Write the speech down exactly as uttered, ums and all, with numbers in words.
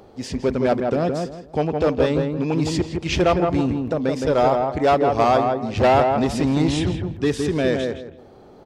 de cinquenta mil habitantes, como também no município de Quixeramobim, também será criado o raio já nesse início desse semestre.